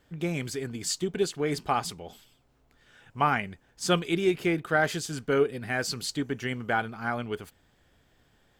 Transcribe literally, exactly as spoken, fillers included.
games in the stupidest ways possible. Mine. Some idiot kid crashes his boat and has some stupid dream about an island with a